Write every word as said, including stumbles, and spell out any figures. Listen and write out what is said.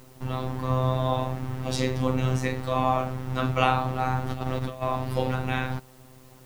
แล้วก็พอเช็ดโทนเนอร์เสร็จก็น้ำเปล่าล้างครับแล้วก็โฟมล้างหน้า